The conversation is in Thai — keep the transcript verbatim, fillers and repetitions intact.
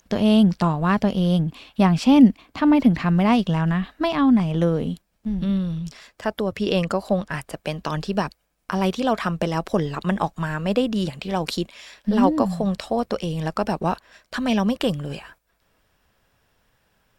ตัวเองต่อว่าตัวเองอย่างเช่นทำไมถึงทำไม่ได้อีกแล้วนะไม่เอาไหนเลยอืมถ้าตัวพี่เองก็คงอาจจะเป็นตอนที่แบบอะไรที่เราทำไปแล้วผลลัพธ์มันออกมาไม่ได้ดีอย่างที่เราคิดเราก็คงโทษตัวเองแล้วก็แบบว่าทำไมเราไม่เก่งเลยอะ